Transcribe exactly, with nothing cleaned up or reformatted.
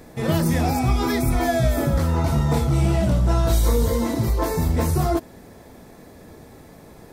Gracias. ¿Cómo dice?